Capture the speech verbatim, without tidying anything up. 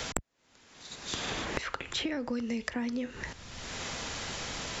включи огонь на экране